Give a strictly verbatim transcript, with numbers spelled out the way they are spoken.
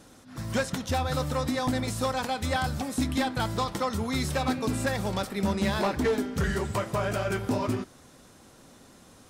Yo escuchaba el otro día una emisora radial, un psiquiatra, doctor Luis, daba consejo matrimonial. Marqué trio para parar el por